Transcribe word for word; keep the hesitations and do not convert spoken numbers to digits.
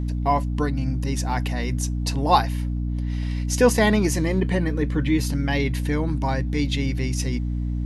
of bringing these arcades to life. Still Standing is an independently produced and made film by B G V C